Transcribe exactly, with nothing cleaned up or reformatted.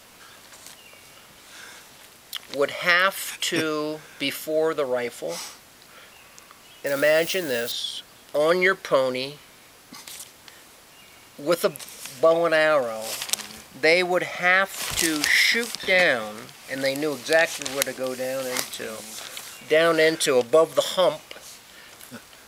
would have to be for the rifle. And imagine this, on your pony, with a bow and arrow, they would have to shoot down, and they knew exactly where to go down into, down into above the hump,